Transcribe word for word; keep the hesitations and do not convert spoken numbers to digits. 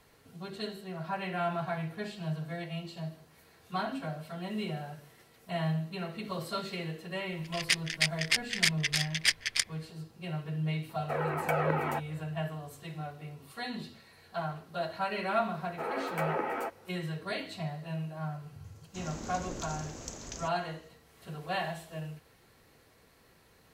which is, you know, Hare Rama, Hare Krishna is a very ancient mantra from India. And, you know, people associate it today mostly with the Hare Krishna movement, which has, you know, been made fun of in some movies and has a little stigma of being fringe. Um, but Hare Rama, Hare Krishna is a great chant, and, um, you know, Prabhupada brought it to the West, and